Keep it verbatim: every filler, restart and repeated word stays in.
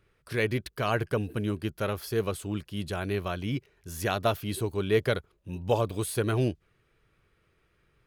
Credit card کمپنیوں کی طرف سے وصول کی جانے والی زیادہ فیسوں کو لے کر بہت غصے میں ہوں۔